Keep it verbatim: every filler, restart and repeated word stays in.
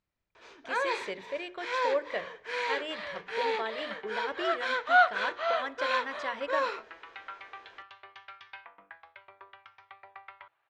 किसी सिरफिरे को छोड़कर हरे धब्बों वाली गुलाबी रंग की कार कौन चलाना चाहेगा?